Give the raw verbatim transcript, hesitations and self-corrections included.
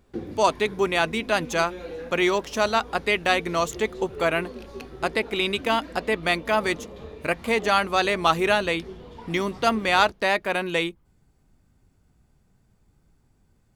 ਭੌਤਿਕ ਬੁਨਿਆਦੀ ਢਾਂਚਾ, ਪ੍ਰਯੋਗਸ਼ਾਲਾ ਅਤੇ ਡਾਇਗਨੌਸਟਿਕ ਉਪਕਰਣ ਅਤੇ ਕਲੀਨਿਕਾਂ ਅਤੇ ਬੈਂਕਾਂ ਵਿੱਚ ਰੱਖੇ ਜਾਣ ਵਾਲੇ ਮਾਹਿਰਾਂ ਲਈ ਨਿਊਨਤਮ ਮਿਆਰ ਤੈਅ ਕਰਨ ਲਈ